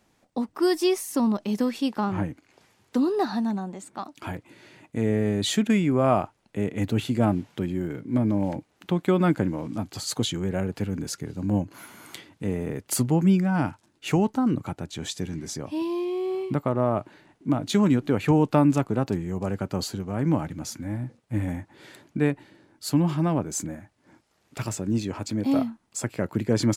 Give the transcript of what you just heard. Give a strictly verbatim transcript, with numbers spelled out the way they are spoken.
奥実草の江戸彼岸、はい、どんな花なんですか？はい、えー、種類は、えー、江戸彼岸という、まあ、の東京なんかにもなんと少し植えられてるんですけれども、えー、つぼみがひょうたんの形をしてるんですよ。だから、まあ、地方によってはひょうたん桜という呼ばれ方をする場合もありますね。えー、でその花はですね、高さにじゅうはちメーター、えー、さっきから繰り返します